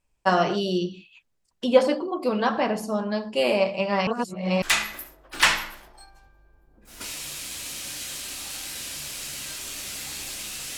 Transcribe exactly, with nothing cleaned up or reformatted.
Y, y yo soy como que una persona que en,